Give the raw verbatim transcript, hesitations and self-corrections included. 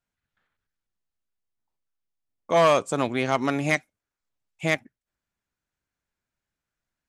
ก็สนุกดีครับมันแฮกแฮก